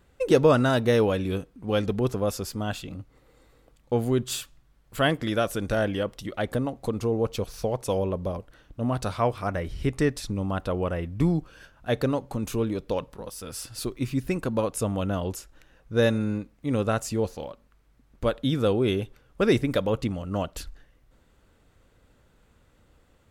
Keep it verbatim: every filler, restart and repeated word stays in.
Think about another guy while you while the both of us are smashing, of which, frankly, that's entirely up to you. I cannot control what your thoughts are all about. No matter how hard I hit it, no matter what I do, I cannot control your thought process. So if you think about someone else, then, you know, that's your thought. But either way, whether you think about him or not,